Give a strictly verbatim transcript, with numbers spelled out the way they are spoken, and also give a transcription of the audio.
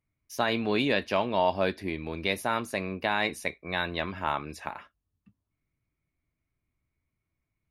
細妹約左我去屯門嘅三聖街食晏飲下午茶